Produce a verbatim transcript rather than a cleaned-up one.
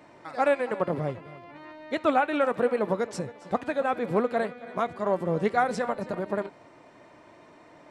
अरे नहीं मोटा भाई ये तो लाडीलो नो प्रेमीलो भगत छे भक्त कदापि भूल करे माफ करવો પડે અધિકાર છે માટે તમે પણ